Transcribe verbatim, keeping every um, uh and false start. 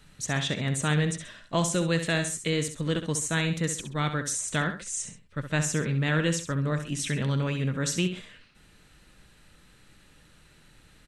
Sasha Ann Simons. Also with us is political scientist Robert Starks, professor emeritus from Northeastern Illinois University.